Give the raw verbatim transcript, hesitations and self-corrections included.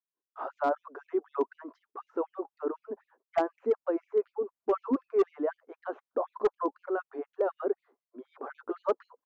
हजार गरीब लोकांची फसवणूक करून त्यांचे पैसे घेऊन पळून गेलेल्या एका स्टॉक ब्रोकरला भेटल्यावर मी भडकलो होतो.